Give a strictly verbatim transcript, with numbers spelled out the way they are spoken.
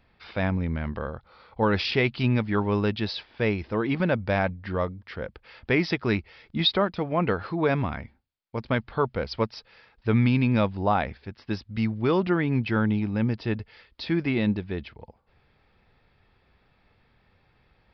family member, or a shaking of your religious faith, or even a bad drug trip. Basically, you start to wonder, who am I? What's my purpose? What's the meaning of life? It's this bewildering journey limited to the individual.